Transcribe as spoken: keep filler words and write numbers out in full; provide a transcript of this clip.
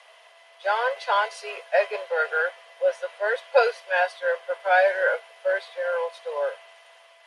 John Chauncey Eggenberger was the first postmaster and proprietor of the first general store.